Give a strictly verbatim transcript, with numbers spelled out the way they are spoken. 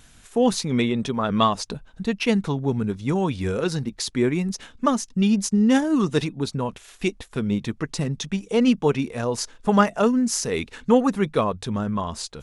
forcing me into my master, and a gentlewoman of your years and experience must needs know that it was not fit for me to pretend to be anybody else for my own sake, nor with regard to my master.